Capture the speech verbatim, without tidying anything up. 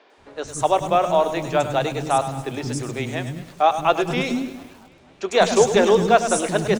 इस खबर पर और अधिक जानकारी के साथ दिल्ली से जुड़ गई हैं अदिति। चूंकि अशोक गहलोत का संगठन के